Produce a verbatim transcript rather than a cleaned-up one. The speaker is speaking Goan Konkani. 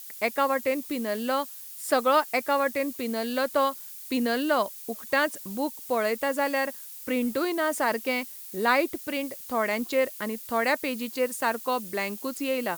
एका वाटेन पिनल्लो, सगळो एका वाटेन पिनल्लो तो पिनल्लो उगटांच बूक पळयता जाल्यार प्रिंटूय ना सारकें लायट प्रिंट थोड्यांचेर आनी थोड्या पेजीचेर सारको ब्लँकूच येयला.